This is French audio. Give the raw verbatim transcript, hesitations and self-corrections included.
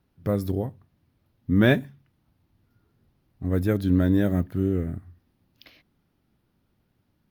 passe droit, mais on va dire d'une manière un peu... euh,